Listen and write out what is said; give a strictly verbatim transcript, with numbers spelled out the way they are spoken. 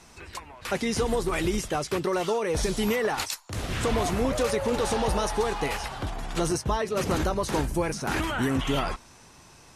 Aquí somos duelistas, controladores, centinelas. Somos muchos y juntos somos más fuertes. Las spikes las plantamos con fuerza y un clutch.